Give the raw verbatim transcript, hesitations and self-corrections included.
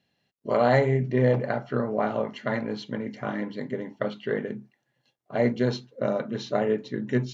What I did after a while of trying this many times and getting frustrated, I just uh, decided to get